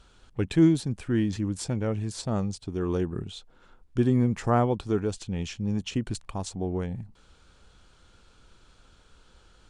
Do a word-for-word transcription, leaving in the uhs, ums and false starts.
By twos and threes he would send out his sons to their labors, bidding them travel to their destination in the cheapest possible way.